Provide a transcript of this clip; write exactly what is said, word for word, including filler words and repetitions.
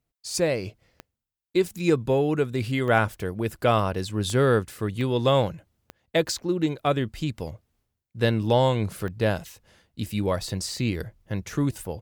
Say, if the abode of the hereafter with God is reserved for you alone, excluding other people, then long for death, if you are sincere and truthful